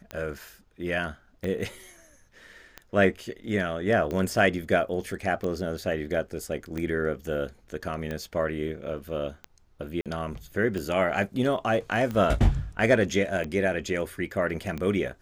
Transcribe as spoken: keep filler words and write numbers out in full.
of, yeah, it, like, you know, yeah, one side you've got ultra capitalism, the other side you've got this like leader of the, the Communist Party of uh, of Vietnam. It's very bizarre. I, you know, I I've uh, I got a, j- a get out of jail free card in Cambodia.